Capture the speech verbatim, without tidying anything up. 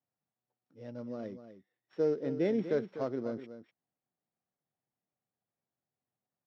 And I'm like, so, and then he starts talking about